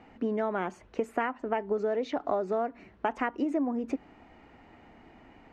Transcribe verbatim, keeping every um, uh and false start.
بینام است که ثبت و گزارش آزار و تبعیض محیط